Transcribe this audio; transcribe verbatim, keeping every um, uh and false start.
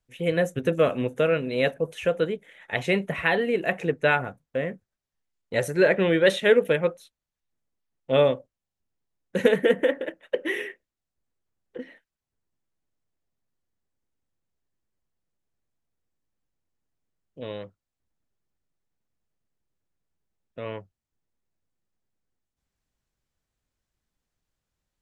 في ناس بتبقى مضطرة ان هي تحط الشطة دي عشان تحلي الاكل بتاعها، فاهم؟ يعني ساعات الاكل ما بيبقاش حلو فيحط. اه. اه. اه.